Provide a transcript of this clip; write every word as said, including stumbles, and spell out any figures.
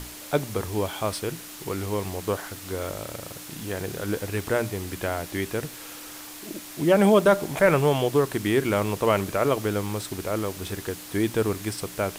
أكبر هو حاصل، واللي هو الموضوع حق يعني الريبراندين بتاع تويتر. ويعني هو ده فعلا هو موضوع كبير، لأنه طبعا بيتعلق بإيلون ماسك وبيتعلق بشركة تويتر، والقصة بتاعته